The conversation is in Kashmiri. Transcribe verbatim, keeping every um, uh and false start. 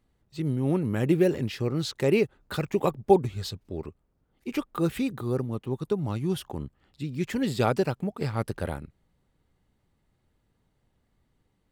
ز میون میڈی ویل انشورنس کرِ خرچک اکھ بوٚڑ حصہٕ پورٕ۔ یہ چھ کٲفی غیر متوقع تہٕ مایوس کن ز یہ چھنہٕ زیادٕ رقمک احاطہٕ کران۔